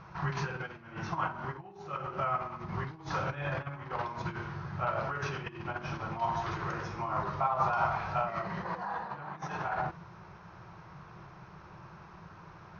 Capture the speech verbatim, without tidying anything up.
we've said many, many times. We've also, um, we've also, and then, and then we go on to, uh, Richard, you mentioned that Marx was a great admirer of Balzac. Um,